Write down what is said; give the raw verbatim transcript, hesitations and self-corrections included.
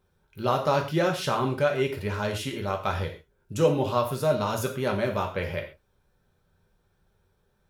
لاطاکیہ شام کا ایک رہائشی علاقہ ہے جو محافظہ لاذقیہ میں واقع ہے۔